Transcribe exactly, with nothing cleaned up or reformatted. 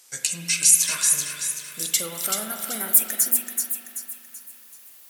Takim przestrachem liczyło to na płynącej kacinie.